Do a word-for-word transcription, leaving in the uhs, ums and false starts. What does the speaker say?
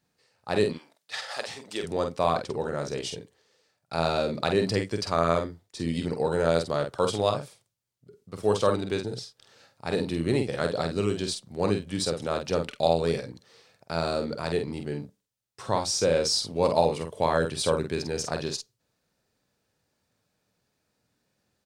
I didn't, I didn't give one thought to organization. Um, I didn't take the time to even organize my personal life before starting the business. I didn't do anything. I, I literally just wanted to do something. I jumped all in. Um, I didn't even process what all was required to start a business. I just